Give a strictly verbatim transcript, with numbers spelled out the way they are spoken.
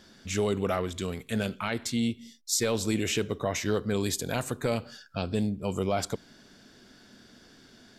enjoyed what I was doing. And then I T, sales leadership across Europe, Middle East, and Africa. Uh, then over the last couple